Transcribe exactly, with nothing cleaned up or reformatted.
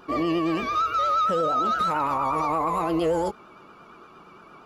hưởng thọ như